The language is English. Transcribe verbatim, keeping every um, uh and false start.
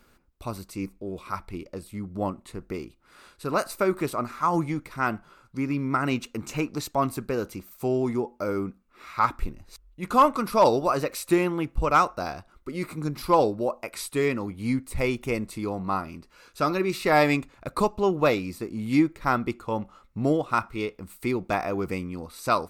positive or happy as you want to be. So let's focus on how you can really manage and take responsibility for your own happiness. You can't control what is externally put out there, but you can control what external you take into your mind. So I'm going to be sharing a couple of ways that you can become more happier and feel better within yourself.